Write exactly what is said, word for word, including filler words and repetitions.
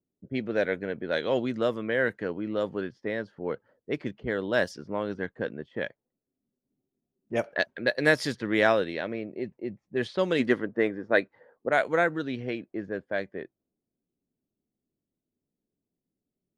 people that are gonna be like, "Oh, we love America. We love what it stands for." They could care less as long as they're cutting the check. Yep. A and tha and that's just the reality. I mean, it it there's so many different things. It's like what I what I really hate is the fact that